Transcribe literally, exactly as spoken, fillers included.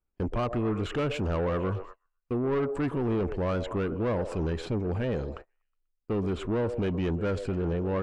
In popular discussion, however, the word frequently implies great wealth in a single hand, though this wealth may be invested in a large